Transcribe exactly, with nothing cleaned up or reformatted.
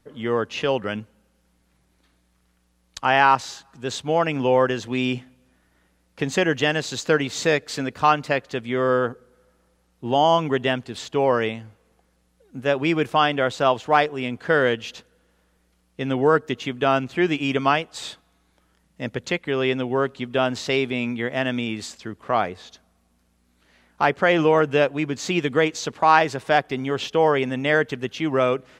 your children. I ask this morning, Lord, as we consider Genesis thirty-six in the context of your long redemptive story, that we would find ourselves rightly encouraged in the work that you've done through the Edomites, and particularly in the work you've done saving your enemies through Christ. I pray, Lord, that we would see the great surprise effect in your story, in the narrative that you wrote,